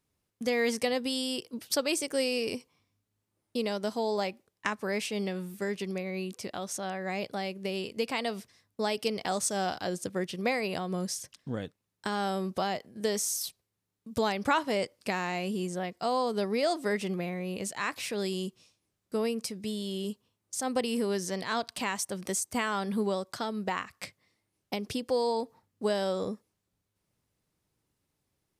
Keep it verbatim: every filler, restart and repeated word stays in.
there's going to be, so basically, you know, the whole like apparition of Virgin Mary to Elsa, right? Like they, they kind of liken Elsa as the Virgin Mary almost. Right. Um, but this blind prophet guy, he's like, oh, the real Virgin Mary is actually going to be somebody who is an outcast of this town who will come back, and people will